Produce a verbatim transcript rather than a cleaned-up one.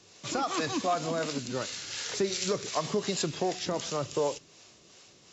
What's up? They're sliding all over the joint. See, look, I'm cooking some pork chops and I thought,